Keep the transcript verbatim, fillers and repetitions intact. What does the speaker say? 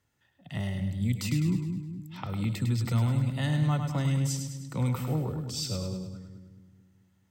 and YouTube, how YouTube is going, and my plans going forward. So